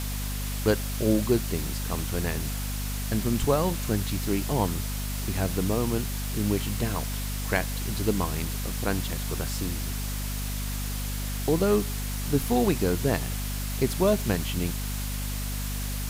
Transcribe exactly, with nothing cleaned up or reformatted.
But all good things come to an end, and from twelve twenty-three on, we have the moment in which doubt crept into the mind of Francesco d'Assisi. Although, before we go there, it's worth mentioning